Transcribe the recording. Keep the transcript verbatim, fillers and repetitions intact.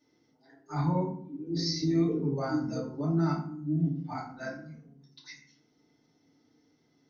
Aho siyo rubanda rubona nk'umupagani w'ugutwi.